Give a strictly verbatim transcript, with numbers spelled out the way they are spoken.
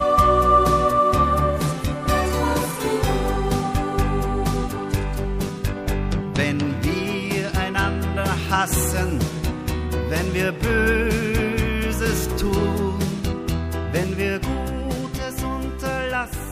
Wenn wir einander hassen, wenn wir Böses tun, wenn wir Gutes unterlassen,